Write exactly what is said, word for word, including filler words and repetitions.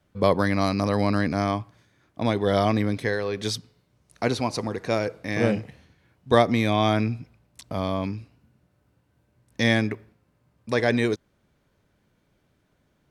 about bringing on another one right now. I'm like, bro, I don't even care. Like, just, I just want somewhere to cut. And right. brought me on. Um, and like, I knew it was